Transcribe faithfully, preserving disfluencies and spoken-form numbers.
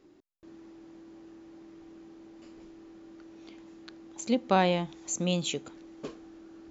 слепая сменщик